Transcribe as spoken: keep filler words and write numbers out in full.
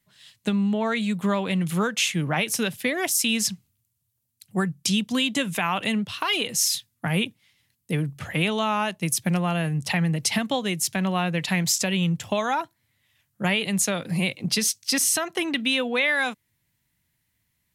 the more you grow in virtue, right? So the Pharisees were deeply devout and pious, right? They would pray a lot. They'd spend a lot of time in the temple. They'd spend a lot of their time studying Torah, right? And so just, just something to be aware of.